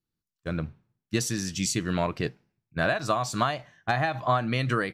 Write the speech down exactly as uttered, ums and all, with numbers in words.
Gundam. Yes, this is a G Savior model kit. Now that is awesome. I, I have on Mandarake